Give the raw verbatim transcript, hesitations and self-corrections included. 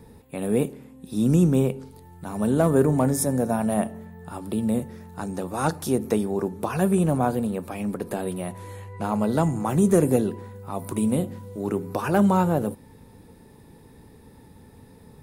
எனவே இனிமே நாமெல்லாம் வெறும் மனுஷங்க தானே அப்படின்னு அந்த வாக்கியத்தை ஒரு பலவீனமாக நீங்க பயன்படுத்தாதீங்க. நாமெல்லாம் மனிதர்கள் அப்படின்னு ஒரு பலமாக அதை